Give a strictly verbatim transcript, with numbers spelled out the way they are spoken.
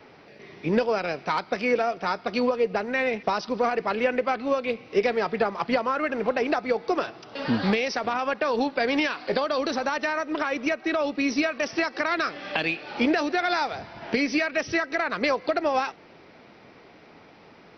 ඉන්නකො අර තාත්තා කියලා තාත්තා කිව්වාගේ දන්නේ නැනේ. පාස්කු ප්‍රහාරේ පල්ලි යන්න එපා කිව්වාගේ. ඒක මේ අපිට අපි අමාරුවටනේ පොඩ්ඩක් ඉන්න අපි ඔක්කොම. මේ සභාවට ඔහු පැමිණියා. එතකොට ඔහුට සදාචාරාත්මක අයිතියක් තියෙනවා. ඔහු පී සී ආර් ටෙස්ට් එකක් කරා නම්. හරි. ඉන්න හුදකලාව. පී සී ආර් ටෙස්ට් එකක් කරා නම් මේ ඔක්කොටම